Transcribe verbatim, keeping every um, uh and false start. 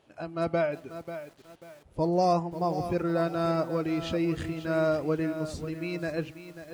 أما بعد، فاللهم اغفر لنا ولشيخنا وللمسلمين أجمعين.